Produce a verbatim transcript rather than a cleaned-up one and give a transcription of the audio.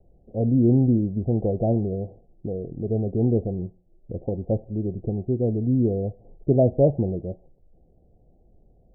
Og lige inden vi, vi sådan går i gang med, med, med den agenda, som jeg tror de første lytter, de kender sikkert, at lige uh, stille dig et spørgsmål, ikke?